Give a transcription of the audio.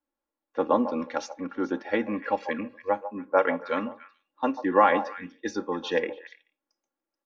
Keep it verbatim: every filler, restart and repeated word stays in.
The London cast included Hayden Coffin, Ratton Barrington, Huntley Wright and Isabel Jay.